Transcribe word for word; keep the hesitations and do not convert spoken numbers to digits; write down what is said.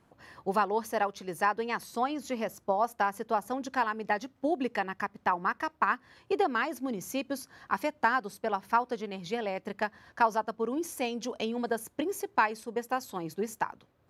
O valor será utilizado em ações de resposta à situação de calamidade pública na capital Macapá e demais municípios afetados pela falta de energia elétrica causada por um incêndio em uma das principais subestações do estado.